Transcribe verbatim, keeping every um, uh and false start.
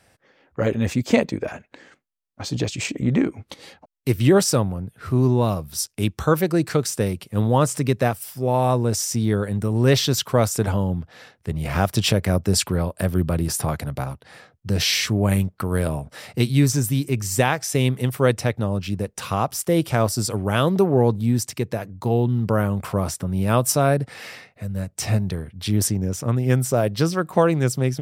right? And if you can't do that, I suggest you, sh- you do. If you're someone who loves a perfectly cooked steak and wants to get that flawless sear and delicious crust at home, then you have to check out this grill everybody's talking about, the Schwenk Grill. It uses the exact same infrared technology that top steakhouses around the world use to get that golden brown crust on the outside and that tender juiciness on the inside. Just recording this makes